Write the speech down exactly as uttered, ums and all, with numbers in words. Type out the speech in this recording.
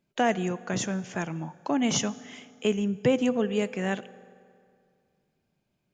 Darío cayó enfermo. Con ello, el imperio volvía a quedar